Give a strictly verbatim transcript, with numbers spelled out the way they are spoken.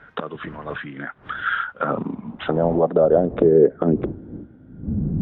fino alla fine. Um, se andiamo a guardare anche, anche